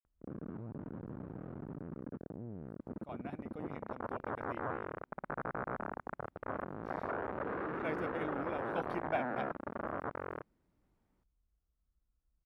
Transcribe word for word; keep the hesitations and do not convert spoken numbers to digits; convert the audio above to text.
ก่อนหน้านี้ก็ยังเห็นทำตัวปกติใครจะไปรู้เราเขาคิดแบบนั้น